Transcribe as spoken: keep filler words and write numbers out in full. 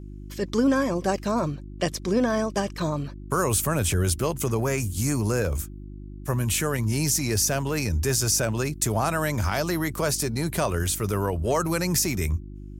at Blue Nile dot com. That's Blue Nile dot com. Burrow's furniture is built for the way you live. From ensuring easy assembly and disassembly to honoring highly requested new colors for their award-winning seating,